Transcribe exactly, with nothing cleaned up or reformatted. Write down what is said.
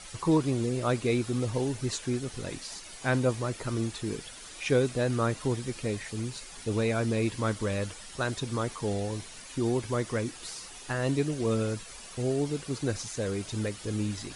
Accordingly, I gave them the whole history of the place, and of my coming to it, showed them my fortifications, the way I made my bread, planted my corn, cured my grapes, and, in a word, all that was necessary to make them easy.